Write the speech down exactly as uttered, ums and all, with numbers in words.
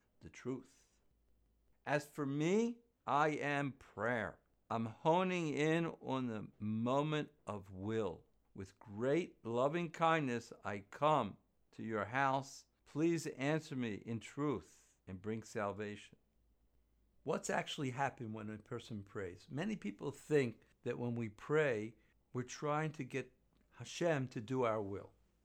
the truth. As for me, I am prayer. I'm honing in on the moment of will. With great loving kindness, I come to your house. Please answer me in truth and bring salvation. What's actually happened when a person prays? Many people think that when we pray, we're trying to get Hashem to do our will.